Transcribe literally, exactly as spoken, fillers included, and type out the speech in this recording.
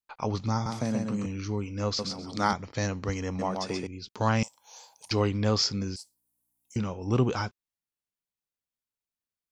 I was not a fan of bringing in Jordy Nelson. I was not a fan of bringing in Martavis Bryant. Jordy Nelson is, you know, a little bit. I,